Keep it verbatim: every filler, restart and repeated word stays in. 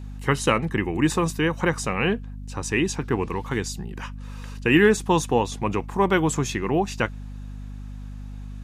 결산 그리고 우리 선수들의 활약상을 자세히 살펴보도록 하겠습니다. 자, 일요일 스포츠 스포츠 먼저 프로배구 소식으로 시작.